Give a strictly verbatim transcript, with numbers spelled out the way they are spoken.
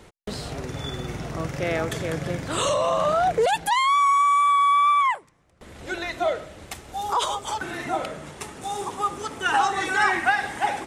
Okay, okay, okay. Litter! You litter! Oh, oh, litter! Oh, what the hell is that? Hey, hey!